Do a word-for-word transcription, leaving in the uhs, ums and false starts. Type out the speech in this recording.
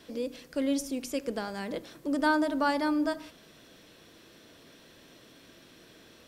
Kalorisi yüksek gıdalardır. Bu gıdaları bayramda